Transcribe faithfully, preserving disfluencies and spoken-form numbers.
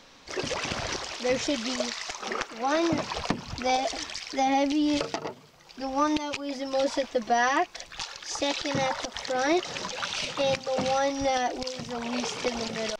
there should be one that the heavy, the one that weighs the most at the back, second at the front, and the one that weighs the least in the middle.